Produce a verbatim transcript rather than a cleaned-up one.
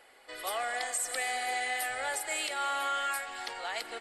For as rare as they are, like a